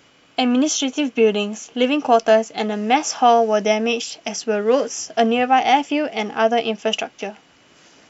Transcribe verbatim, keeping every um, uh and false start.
administrative buildings living quarters and a mess hall were damaged as were roads a nearby airfield and other infrastructure